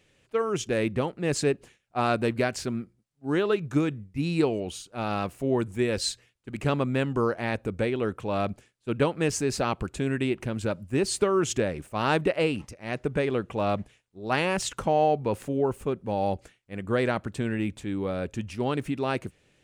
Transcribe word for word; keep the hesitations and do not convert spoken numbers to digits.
Thursday. Don't miss it. Uh, they've got some really good deals uh, for this to become a member at the Baylor Club. So don't miss this opportunity. It comes up this Thursday, five to eight at the Baylor Club. Last call before football, and a great opportunity to uh, to join if you'd like.